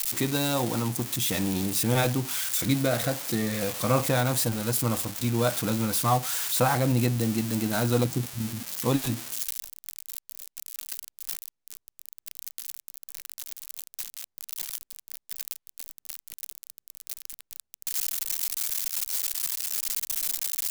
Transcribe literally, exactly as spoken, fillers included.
كده وانا ما كنتش يعني سمعته، فجيت بقى اخدت آه، قرار كده على نفسي ان لازم أنا افضي له وقت ولازم أنا اسمعه. بصراحه عجبني جدا جدا جدا. عايز اقول لك، قول لي.